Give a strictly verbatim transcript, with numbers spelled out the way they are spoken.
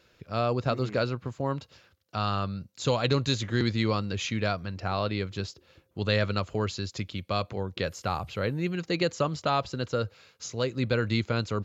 uh, with how mm-hmm. those guys have performed. Um, so I don't disagree with you on the shootout mentality of just, will they have enough horses to keep up or get stops, right? And even if they get some stops and it's a slightly better defense or